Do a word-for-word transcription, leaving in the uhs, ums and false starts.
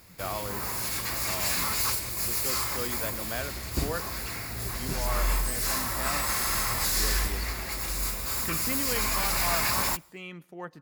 dollars. Um, this goes to show you that no matter the sport, if you are a transcendent talent, you will be. Continuing on our hockey theme for today.